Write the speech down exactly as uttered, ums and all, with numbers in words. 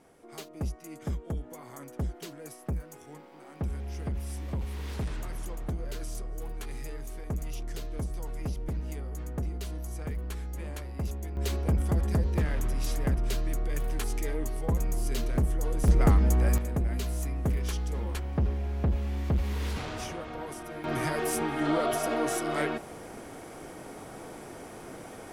hab ich die Oberhand. Du lässt den Runden andere Tracks laufen, als ob du es ohne Hilfe nicht könntest. Doch ich bin hier, um dir zu zeigen, wer ich bin. Dein Vater, der dich lehrt, wie Battles gewonnen sind. Dein Flow ist lahm, deine Lines sind gestorben. Ich rap aus dem Herzen, du rappst aus allen.